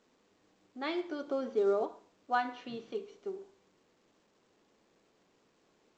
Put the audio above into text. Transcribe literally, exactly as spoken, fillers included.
nine two two zero one three six two.